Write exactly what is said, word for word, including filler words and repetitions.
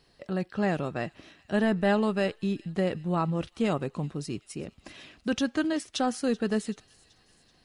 Leclerove, Rebelove i de Boismortieove kompozicije. Do četrnaest časova i pedeset